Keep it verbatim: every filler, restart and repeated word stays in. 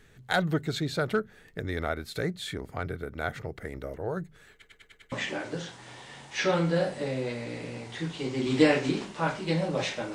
Advocacy Center in the United States. You'll find it at national pain dot org. Şu anda e, Türkiye'de lider değil, parti genel başkanı.